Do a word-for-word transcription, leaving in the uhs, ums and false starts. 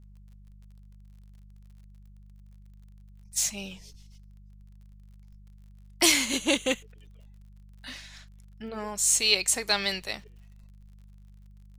Sí. No, sí, exactamente.